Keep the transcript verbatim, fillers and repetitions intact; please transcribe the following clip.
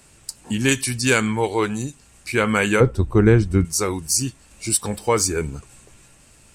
Il étudie à Moroni puis à Mayotte au collège de Dzaoudzi jusqu'en troisième.